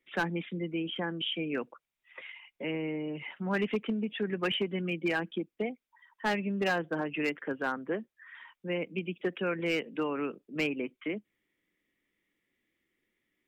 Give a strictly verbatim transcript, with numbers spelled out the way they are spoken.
sahnesinde değişen bir şey yok. E, muhalefetin bir türlü baş edemediği A K P her gün biraz daha cüret kazandı ve bir diktatörlüğe doğru meyletti.